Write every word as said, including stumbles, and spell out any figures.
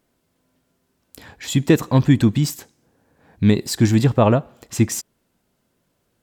Je suis peut-être un peu utopiste, mais ce que je veux dire par là, c'est que